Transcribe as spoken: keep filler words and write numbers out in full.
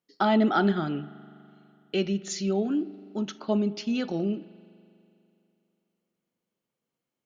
einem Anhang, Edition und Kommentierung